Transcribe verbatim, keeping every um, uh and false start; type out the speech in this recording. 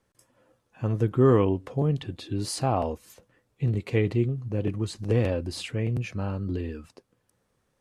And the girl pointed to the south, indicating that it was there the strange man lived.